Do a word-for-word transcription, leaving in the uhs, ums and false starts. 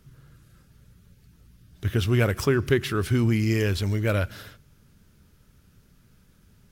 Because we got a clear picture of who he is, and we've got a